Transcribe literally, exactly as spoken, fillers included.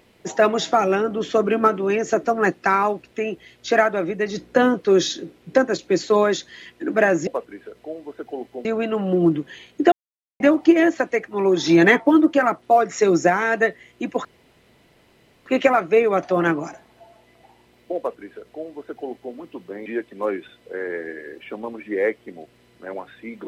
Estamos falando sobre uma doença tão letal que tem tirado a vida de tantos, tantas pessoas no Brasil, Patrícia, como você colocou, e no mundo. Então, o que é essa tecnologia, né? Quando que ela pode ser usada e por que, que ela veio à tona agora? Bom, Patrícia, como você colocou muito bem, o dia que nós é, chamamos de ECMO, né, uma sigla,